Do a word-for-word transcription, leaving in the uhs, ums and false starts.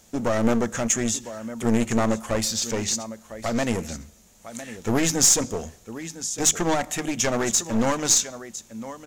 by our member countries during the economic crisis faced by many of them. The reason is simple. This criminal activity generates enormous